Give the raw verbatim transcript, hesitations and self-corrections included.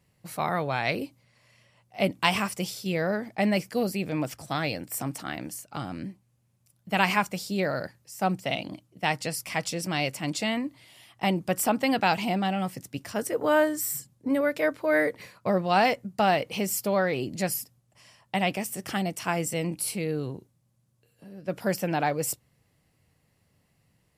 far away, and I have to hear, and this goes even with clients sometimes, um, that I have to hear something that just catches my attention. And but something about him, I don't know if it's because it was Newark Airport or what, but his story just, and I guess it kind of ties into the person that I was